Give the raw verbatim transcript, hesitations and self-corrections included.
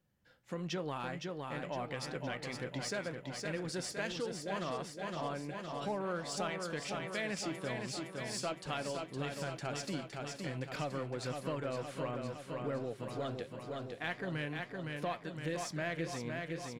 from July, from July and August July, of nineteen fifty-seven, August and it was a special one-off on horror, science fiction, fantasy films, subtitled Les Fantastiques, and the cover was a photo from Werewolf of London. Ackerman thought that this magazine